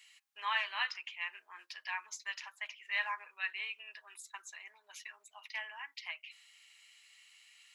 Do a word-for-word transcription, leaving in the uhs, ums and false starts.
neue Leute kennen und da mussten wir tatsächlich sehr lange überlegen, uns dran zu erinnern, dass wir uns auf der LearnTech